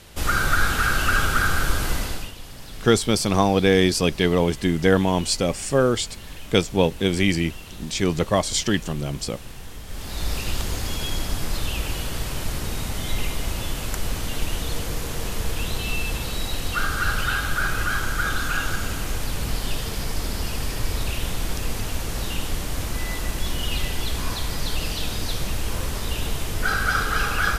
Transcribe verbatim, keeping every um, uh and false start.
Christmas and holidays, like, they would always do their mom's stuff first, because, well, it was easy. She lived across the street from them, so.